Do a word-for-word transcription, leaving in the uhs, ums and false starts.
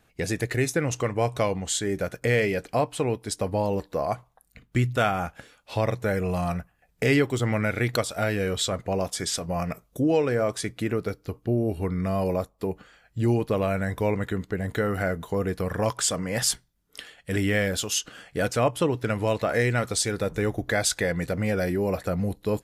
Ja sitten kristinuskon vakaumus siitä, että ei, että absoluuttista valtaa pitää harteillaan, ei joku semmoinen rikas äijä jossain palatsissa, vaan kuoliaaksi kidutettu, puuhun naulattu, juutalainen kolmekymppinen köyhä ja koditon raksamies, eli Jeesus. Ja että se absoluuttinen valta ei näytä siltä, että joku käskee, mitä mieleen juolahtaa ja muut